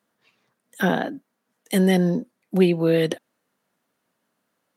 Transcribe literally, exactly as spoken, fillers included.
Uh, and then we would